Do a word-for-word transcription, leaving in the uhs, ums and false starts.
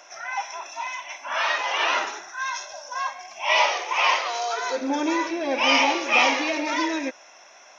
Good morning to everyone. While we are having a